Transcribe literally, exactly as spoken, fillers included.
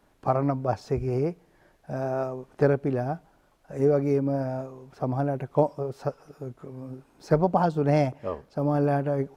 පරණ බස් එකේ තෙරපිලා ඒ වගේම සමහරවිට සැප පහසු නැහැ. සමහරවිට